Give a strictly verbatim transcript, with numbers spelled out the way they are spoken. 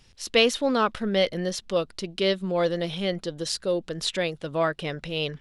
Space will not permit in this book to give more than a hint of the scope and strength of our campaign.